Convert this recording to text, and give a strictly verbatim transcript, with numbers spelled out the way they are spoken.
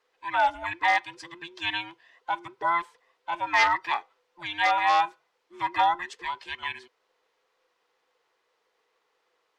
And as we look back into the beginning of the birth of America, we now have the garbage pail kid, ladies and gentlemen.